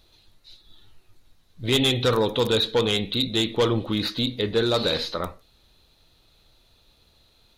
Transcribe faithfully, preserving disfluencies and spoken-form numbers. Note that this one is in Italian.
Viene interrotto da esponenti dei qualunquisti e della destra.